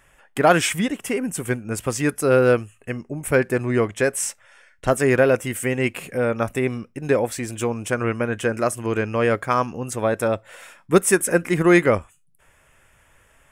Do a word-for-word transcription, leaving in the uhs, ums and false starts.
gerade schwierig, Themen zu finden. Es passiert äh, im Umfeld der New York Jets tatsächlich relativ wenig, äh, nachdem in der Offseason schon ein General Manager entlassen wurde, ein neuer kam und so weiter. Wird es jetzt endlich ruhiger?